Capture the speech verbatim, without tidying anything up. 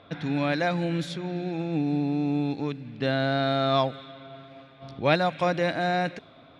ولهم سوء الدار ولقد آتَيْنَا